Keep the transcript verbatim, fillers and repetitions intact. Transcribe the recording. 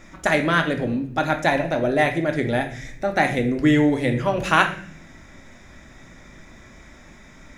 ใจมากเลยผมประทับใจตั้งแต่วันแรกที่มาถึงแล้วตั้งแต่เห็นวิวเห็นห้องพัก